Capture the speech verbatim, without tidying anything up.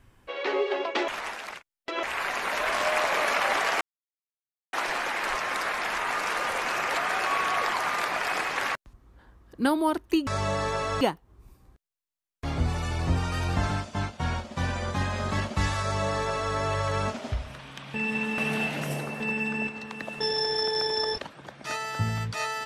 Nomor tiga.